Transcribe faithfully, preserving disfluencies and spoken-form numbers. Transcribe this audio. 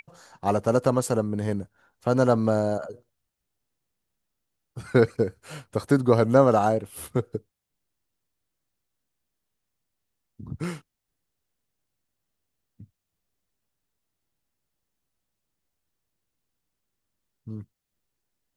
على ثلاثة مثلا من هنا. فانا لما تخطيط جهنم انا عارف.